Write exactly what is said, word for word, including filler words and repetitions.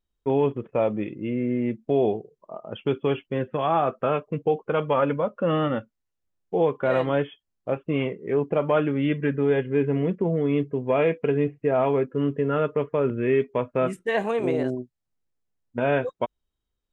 gostoso, sabe? E, pô, as pessoas pensam, ah, tá com pouco trabalho, bacana. Pô, cara, É. mas assim, eu trabalho híbrido e às vezes é muito ruim. Tu vai presencial, aí tu não tem nada para fazer, passar Isso é ruim mesmo. o, né?